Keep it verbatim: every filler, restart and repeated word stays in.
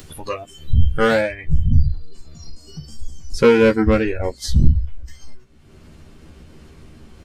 Hold on. Hooray. So did everybody else.